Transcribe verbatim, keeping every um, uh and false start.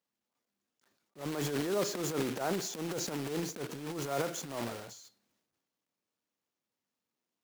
La majoria dels seus habitants són descendents de tribus àrabs nòmades.